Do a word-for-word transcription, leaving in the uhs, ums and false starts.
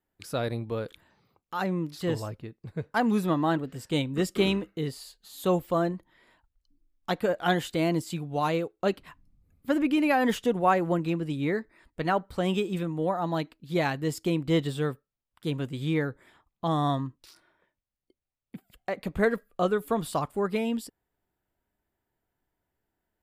exciting, but I'm still just like it. I'm losing my mind with this game. This game is so fun. I could understand and see why it, like, for the beginning, I understood why it won Game of the Year, but now playing it even more, I'm like, yeah, this game did deserve Game of the Year. Um, compared to other From Software games,